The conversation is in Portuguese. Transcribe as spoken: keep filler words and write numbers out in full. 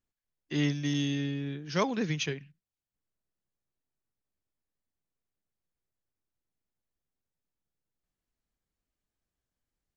Ele. Joga um D vinte aí.